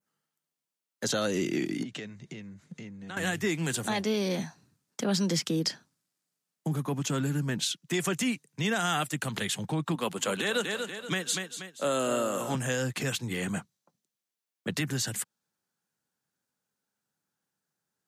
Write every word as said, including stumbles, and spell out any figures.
Altså, øh, igen, en... en nej, nej, det er ikke en metafor. Nej, det, det var sådan, det skete. Hun kan gå på toilettet, mens... Det er fordi, Nina har haft et kompleks. Hun kunne ikke gå på toilettet, mens, mens øh, hun havde kæresten hjemme. Men det er blevet sat...